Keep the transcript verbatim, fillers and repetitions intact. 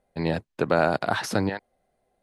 يعني هتبقى احسن يعني.